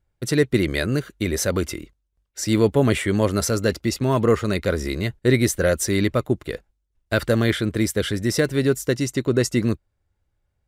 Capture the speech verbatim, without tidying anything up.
переменных или событий. С его помощью можно создать письмо о брошенной корзине, регистрации или покупке. Automation триста шестьдесят ведет статистику достигнутых